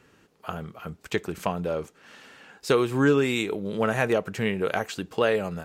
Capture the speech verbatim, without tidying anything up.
I'm, I'm particularly fond of. So it was really, when I had the opportunity to actually play on that